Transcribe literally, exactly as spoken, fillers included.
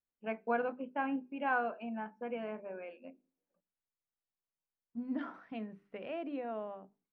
Recuerdo que estaba inspirado en la serie de Rebelde. No, en serio.